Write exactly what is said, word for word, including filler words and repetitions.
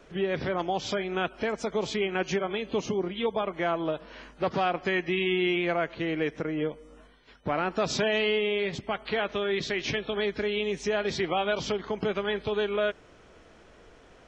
V F la mossa in terza corsia in aggiramento su Rio Bargal da parte di Rachele Trio. quarantasei spaccato i seicento metri iniziali, si va verso il completamento del